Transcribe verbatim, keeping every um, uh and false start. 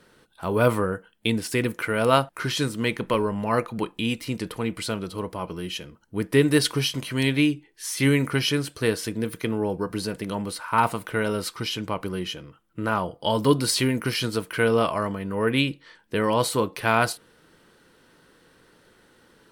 However, in the state of Kerala, Christians make up a remarkable eighteen to twenty percent of the total population. Within this Christian community, Syrian Christians play a significant role, representing almost half of Kerala's Christian population. Now, although the Syrian Christians of Kerala are a minority, they are also a caste